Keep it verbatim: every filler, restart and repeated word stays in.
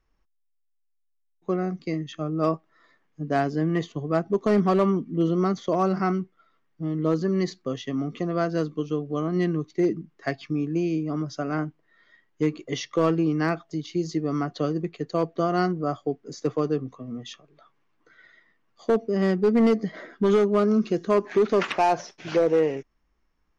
کنن که انشالله در ضمن صحبت بکنیم. حالا لزوما سوال هم لازم نیست باشه، ممکنه بعضی از بزرگواران یه نکته تکمیلی یا مثلا یک اشکالی، نقدی، چیزی به مطالب کتاب دارن و خب استفاده میکنیم انشالله. خب ببینید بزرگواران، این کتاب دو تا فصل داره.